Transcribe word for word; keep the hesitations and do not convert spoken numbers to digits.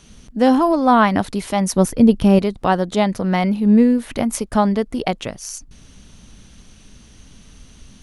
The whole line of defense was indicated by the gentleman who moved and seconded the address.